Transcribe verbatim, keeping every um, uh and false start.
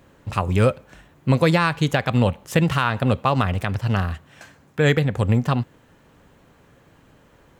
เผ่าเยอะมันก็ยากที่จะกำหนดเส้นทางกำหนดเป้าหมายในการพัฒนาเลยเป็นเหตุผลนึงท